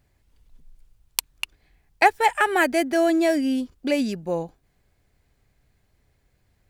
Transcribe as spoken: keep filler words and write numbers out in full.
Eƒe amadedewo nye ɣi kple yibɔ.